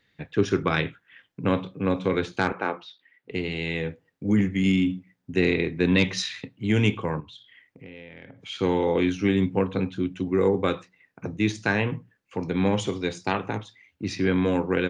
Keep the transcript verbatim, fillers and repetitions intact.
to survive. Not not all startups uh, will be the the next unicorns. Uh, so it's really important to to grow, but at this time, for the most of the startups, it's even more relevant